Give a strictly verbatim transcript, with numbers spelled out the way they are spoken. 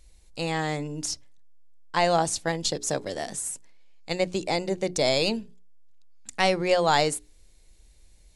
And I lost friendships over this. And at the end of the day, I realized